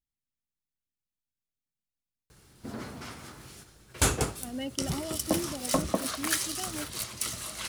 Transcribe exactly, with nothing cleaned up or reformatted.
فهماكِ، لأ هو في درجات كتير كده ممكن